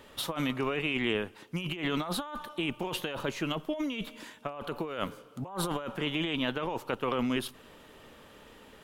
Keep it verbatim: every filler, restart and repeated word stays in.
с вами говорили неделю назад, и просто я хочу напомнить такое базовое определение даров, которое мы используем.